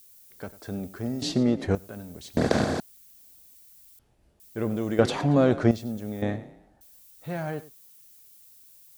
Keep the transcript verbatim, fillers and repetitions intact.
같은 근심이 되었다는 것입니다. 여러분들, 우리가 정말 근심 중에 해야 할